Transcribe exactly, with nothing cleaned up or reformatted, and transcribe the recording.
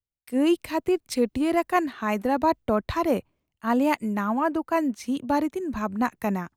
ᱠᱟᱹᱭ ᱠᱷᱟᱹᱛᱤᱨ ᱪᱷᱟᱹᱴᱭᱟᱹᱨ ᱟᱠᱟᱱ ᱦᱟᱭᱫᱨᱟᱵᱟᱫ ᱴᱚᱴᱷᱟ ᱨᱮ ᱟᱞᱮᱭᱟᱜ ᱱᱟᱶᱟ ᱫᱳᱠᱟᱱ ᱡᱷᱤᱡ ᱵᱟᱨᱮᱛᱤᱧ ᱵᱷᱟᱵᱽᱱᱟᱜ ᱠᱟᱱᱟ ᱾